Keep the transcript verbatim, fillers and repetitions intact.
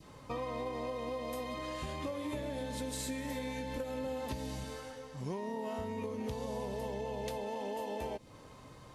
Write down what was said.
Oh Yesus sipralah oh ang luno